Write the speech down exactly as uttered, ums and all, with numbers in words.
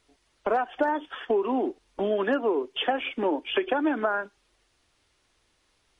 رفته است فرو گونه و چشم و شکم من.